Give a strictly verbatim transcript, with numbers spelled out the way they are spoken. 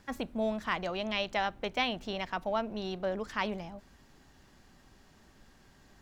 สิบโมงค่ะเดี๋ยวยังไงจะไปแจ้งอีกทีนะคะเพราะว่ามีเบอร์ลูกค้าอยู่แล้ว